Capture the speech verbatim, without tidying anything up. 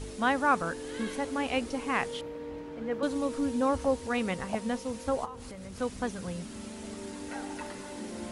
My Robert, who set my egg to hatch, in the bosom of whose Norfolk raiment I have nestled so often and so pleasantly.